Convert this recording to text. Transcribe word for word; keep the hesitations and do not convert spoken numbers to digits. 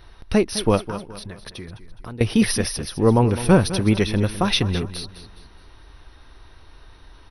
Plates were out next year, and the Heath sisters were among the first to read it in the fashion notes.